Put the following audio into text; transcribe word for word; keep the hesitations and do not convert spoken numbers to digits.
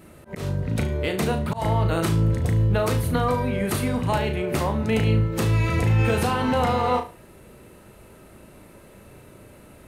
In the corner, no, it's no use you hiding from me, 'cause I know